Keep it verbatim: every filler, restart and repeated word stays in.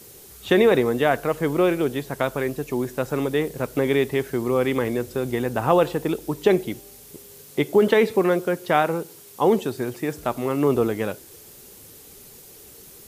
शनिवारी म्हणजे अठरा फेब्रुवारी रोजी सकाळपर्यंतच्या चोवीस तासांमध्ये रत्नागिरी येथे फेब्रुवारी महिन्याचं गेल्या दहा वर्षातील उच्चांकी एकोणचाळीस पूर्णांक चार अंश सेल्सिअस तापमान नोंदवलं गेलं.